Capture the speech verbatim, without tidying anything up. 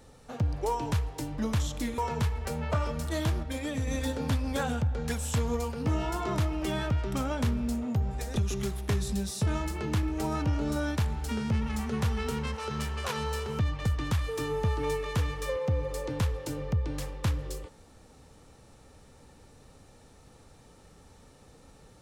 Whoa, ludzki ogień и все равно не пойму, уж как в песне Someone Like You.